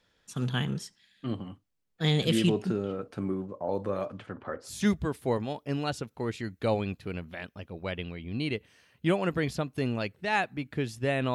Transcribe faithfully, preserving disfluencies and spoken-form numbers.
sometimes. Mm-hmm. And to if be able you... to to move all the different parts. Super formal, unless, of course, you're going to an event like a wedding where you need it. You don't want to bring something like that because then